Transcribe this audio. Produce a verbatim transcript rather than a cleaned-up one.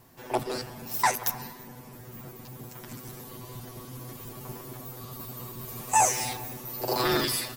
with me. Yes.